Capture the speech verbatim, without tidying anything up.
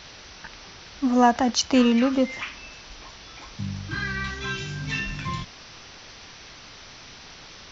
влад а четыре любит?